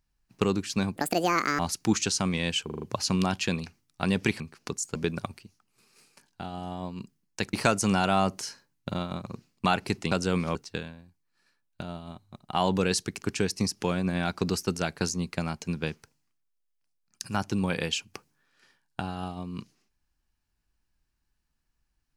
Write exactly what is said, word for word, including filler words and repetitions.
produkčného prostredia a spúšťa sa mieš a som nadšený a neprichádzam v podstate objednávky. A, tak vychádza na rád uh, marketing, vychádzajú mi uh, alebo respektíve, čo je s tým spojené, ako dostať zákazníka na ten web, na ten môj e-shop. Um,